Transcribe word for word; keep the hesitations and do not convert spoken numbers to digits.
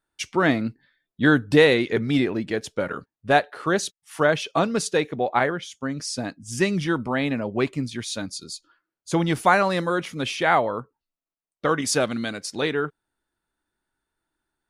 spring, your day immediately gets better. That crisp, fresh, unmistakable Irish Spring scent zings your brain and awakens your senses. So when you finally emerge from the shower, thirty-seven minutes later,